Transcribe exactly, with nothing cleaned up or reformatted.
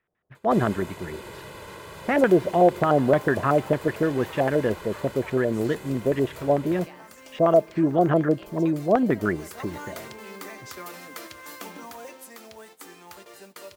one hundred degrees. Canada's all-time record high temperature was shattered as the temperature in Lytton, British Columbia, shot up to one hundred twenty-one degrees Tuesday.